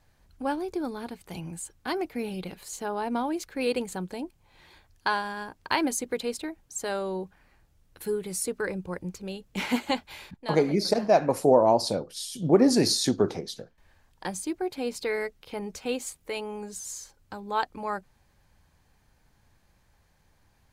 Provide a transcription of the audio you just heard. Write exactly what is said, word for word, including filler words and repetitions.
Well, I do a lot of things. I'm a creative, so I'm always creating something. Uh, I'm a super taster, so food is super important to me. Not Okay, only you for said that. that before also. S- What is a super taster? A super taster can taste things a lot more